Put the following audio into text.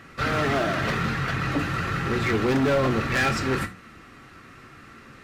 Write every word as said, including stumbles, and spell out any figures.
Alright. There's your window on the passenger.